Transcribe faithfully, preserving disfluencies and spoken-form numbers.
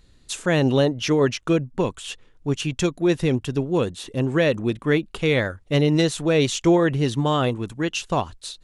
His friend lent George good books, which he took with him to the woods and read with great care, and in this way stored his mind with rich thoughts.